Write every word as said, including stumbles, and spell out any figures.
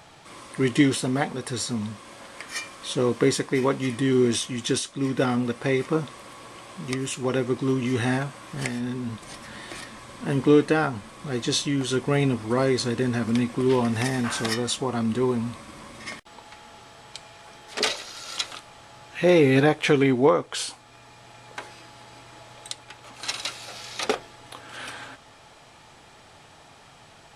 reduce the magnetism. So basically what you do is you just glue down the paper, use whatever glue you have, and and glue it down. I just use a grain of rice. I didn't have any glue on hand, so that's what I'm doing. Hey, it actually works.